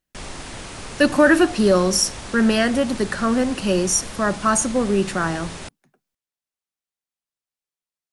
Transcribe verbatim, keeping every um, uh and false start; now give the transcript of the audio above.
The Court of Appeals remanded the Cohen case for a possible retrial.